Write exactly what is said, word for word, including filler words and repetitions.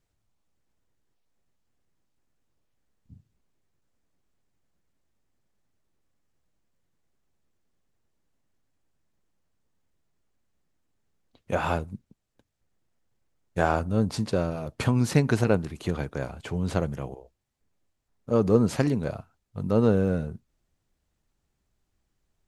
야, 야, 넌 진짜 평생 그 사람들이 기억할 거야. 좋은 사람이라고. 어, 너는 살린 거야. 어, 너는